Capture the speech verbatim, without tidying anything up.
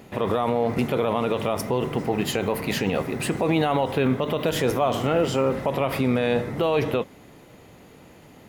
programu integrowanego transportu publicznego w Kiszyniowie. Przypominam o tym, bo to też jest ważne, że potrafimy dojść do